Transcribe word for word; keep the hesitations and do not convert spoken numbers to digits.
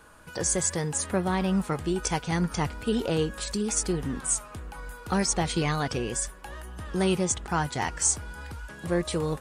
Assistance providing for B Tech M Tech P H D students. Our specialities. Latest projects. Virtual